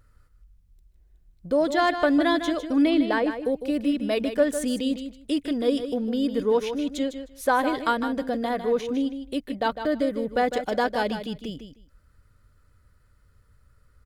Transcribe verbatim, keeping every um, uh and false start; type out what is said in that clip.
दो ज्हार पंदरां च, उ'नें लाइफ ओके दी मेडिकल सीरीज इक नई उम्मीद रोशनी च साहिल आनंद कन्नै रोशनी, इक डाक्टर दे रूपै च अदाकारी कीती।